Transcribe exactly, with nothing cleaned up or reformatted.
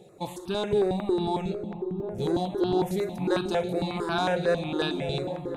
تفتنون ذوقوا فتنتكم هذا الذي